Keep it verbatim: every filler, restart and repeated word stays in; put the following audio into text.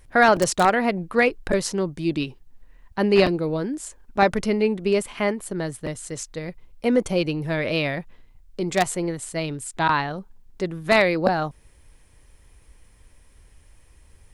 Her eldest daughter had great personal beauty, and the younger ones, by pretending to be as handsome as their sister, imitating her air, in dressing in the same style, did very well.